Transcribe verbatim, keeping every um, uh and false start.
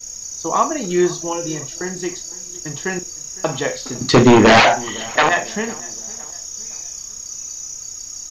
So I'm going to use one of the intrinsic, intrinsic objects to, to do that. And that trin